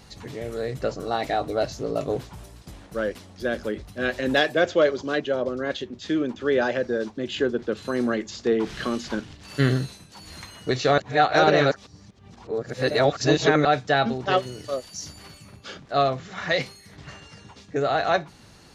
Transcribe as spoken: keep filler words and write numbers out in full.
presumably doesn't lag out the rest of the level. Right, exactly. Uh, and that that's why it was my job on Ratchet and two and three. I had to make sure that the frame rate stayed constant. Mm-hmm. Which I, I, I, I never... Well, I've dabbled in... Oh, right. Because I, I've